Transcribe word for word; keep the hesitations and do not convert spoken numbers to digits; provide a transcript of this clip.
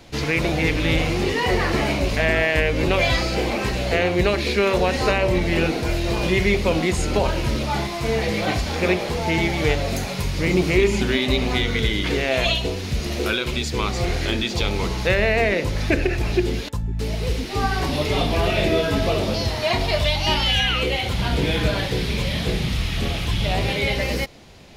It's raining heavily, and we're not and we're not sure what time we will leaving from this spot. It's getting heavy, man. Raining heavily. It's raining heavily. Yeah. I love this mask and this janggot. Hey.